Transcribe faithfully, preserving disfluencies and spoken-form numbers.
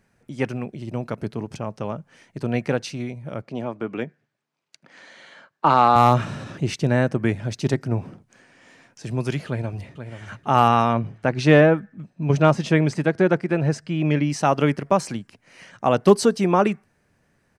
jednu jedinou kapitolu, přátelé. Je to nejkratší kniha v Bibli. A ještě ne, to by, až ti řeknu. Jsi moc rychlej na mě. A takže možná si člověk myslí, tak to je taky ten hezký, milý sádrový trpaslík. Ale to, co ti malí